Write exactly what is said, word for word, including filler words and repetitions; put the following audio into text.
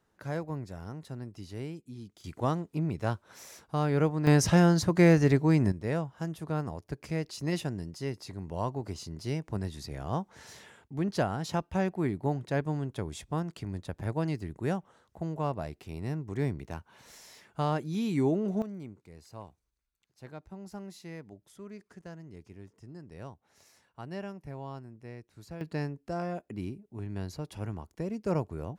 가요광장, 저는 디제이 이기광입니다. 아, 여러분의 사연 소개해드리고 있는데요. 한 주간 어떻게 지내셨는지, 지금 뭐하고 계신지 보내주세요. 문자 샵팔구일공, 짧은 문자 오십 원, 긴 문자 백 원이 들고요. 콩과 마이케이는 무료입니다. 아, 이용호님께서 제가 평상시에 목소리 크다는 얘기를 듣는데요. 아내랑 대화하는데 두 살 된 딸이 울면서 저를 막 때리더라고요.